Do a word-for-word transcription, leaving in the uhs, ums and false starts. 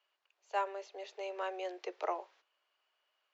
самые смешные моменты про